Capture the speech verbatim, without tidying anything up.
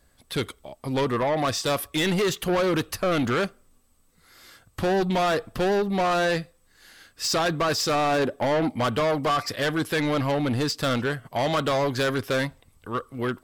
took loaded all my stuff in his Toyota Tundra, pulled my pulled my side by side, all my dog box, everything went home in his Tundra. All my dogs, everything. We're